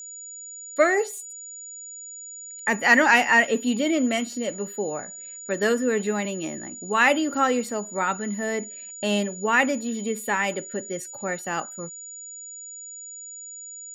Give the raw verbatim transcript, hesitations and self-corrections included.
first, I, I don't. I, I if you didn't mention it before, for those who are joining in, like, why do you call yourself Robin Hood, and why did you decide to put this course out for?